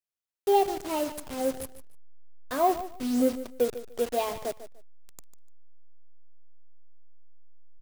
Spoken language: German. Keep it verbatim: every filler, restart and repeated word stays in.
werden teils als aufmüpfig gewertet.